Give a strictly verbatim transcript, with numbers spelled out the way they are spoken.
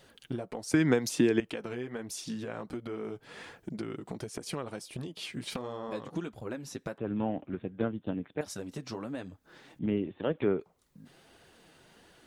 La pensée, même si elle est cadrée, même s'il y a un peu de, de contestation, elle reste unique. Enfin... Bah, du coup, le problème, c'est pas tellement le fait d'inviter un expert, c'est d'inviter toujours le même. Mais c'est vrai que